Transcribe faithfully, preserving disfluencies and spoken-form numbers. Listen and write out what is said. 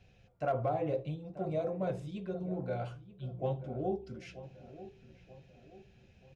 trabalha em empunhar uma viga no lugar, enquanto outros